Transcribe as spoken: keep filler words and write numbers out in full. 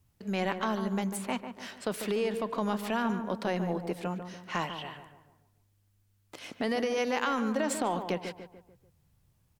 ett mer allmänt sätt så fler får komma fram och ta emot ifrån Herren. Men när det gäller andra saker,